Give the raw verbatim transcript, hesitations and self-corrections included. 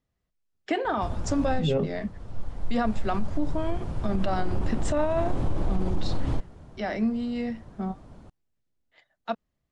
Genau, zum Ja. Beispiel. Wir haben Flammkuchen und dann Pizza und ja, irgendwie, ja.